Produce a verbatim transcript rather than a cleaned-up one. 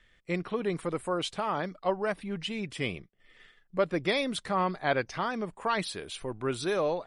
including for the first time a refugee team. But the Games come at a time of crisis for Brazil